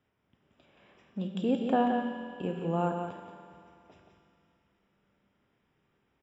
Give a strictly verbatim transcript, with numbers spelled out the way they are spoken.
никита и влад